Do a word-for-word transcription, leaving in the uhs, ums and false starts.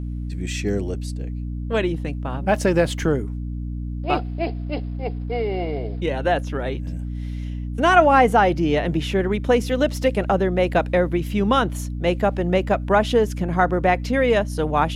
if you share lipstick. What do you think, Bob? I'd say that's true. Bob? Yeah, that's right. Yeah. It's not a wise idea, and be sure to replace your lipstick and other makeup every few months. Makeup and makeup brushes can harbor bacteria, so wash